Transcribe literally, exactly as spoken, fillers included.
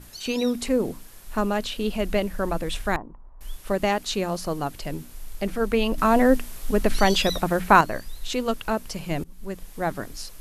She knew, too, how much he had been her mother's friend. For that she also loved him, and for being honored with the friendship of her father, she looked up to him with reverence.